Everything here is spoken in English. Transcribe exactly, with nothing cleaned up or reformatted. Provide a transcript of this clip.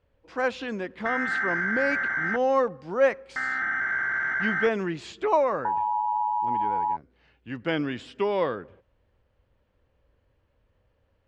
Oppression that comes from make more bricks. You've been restored. Let me do that again. You've been restored.